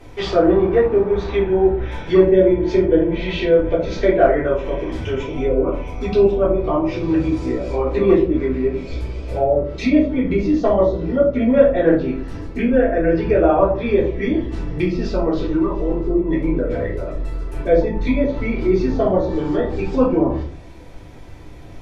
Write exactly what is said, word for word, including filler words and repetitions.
सर्वे नहीं किया क्योंकि उसके जो ये थे अभी सिर्फ बेनिफिशियरी शेयर पच्चीस का ही टारगेट है उसका जो उसको दिया हुआ कि तो उसमें अभी काम शुरू नहीं किया और थ्री एच पी के लिए और three H P DC submersible में प्रीमियर एनर्जी प्रीमियर एनर्जी के अलावा three H P DC submersible में और कोई नहीं लगाएगा। ऐसे three H P AC submersible में इको जोन